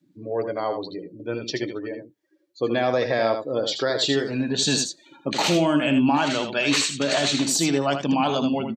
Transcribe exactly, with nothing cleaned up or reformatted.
more than I was getting, than the chickens were getting. So now they have a scratch here, and this is a corn and Milo base. But as you can see, they like the Milo more than